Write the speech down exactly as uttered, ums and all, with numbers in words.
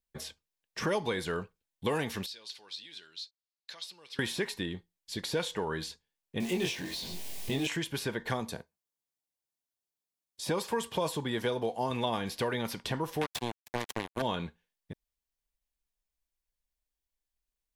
Trailblazer, learning from Salesforce users, Customer three sixty, success stories, and industries, industry-specific content. Salesforce Plus will be available online starting on September fourteenth, twenty twenty-one.